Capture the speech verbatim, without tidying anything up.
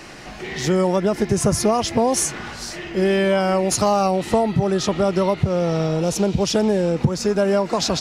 Je, on va bien fêter ça ce soir, je pense. Et euh, on sera en forme pour les championnats d'Europe euh, la semaine prochaine et pour essayer d'aller encore chercher